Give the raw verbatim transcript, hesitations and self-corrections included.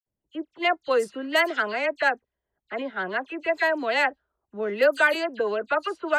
इतले पयसुल्ल्यान हांगां येतात आनी हांगां कितें काय म्हळ्यार व्हडल्यो गाडयो दवरपाकूच सुवात